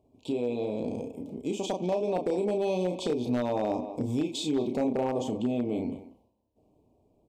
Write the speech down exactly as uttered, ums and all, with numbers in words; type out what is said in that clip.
Και ίσως απ' την άλλη να περίμενε, ξέρεις, να δείξει ότι κάνει πράγματα στο gaming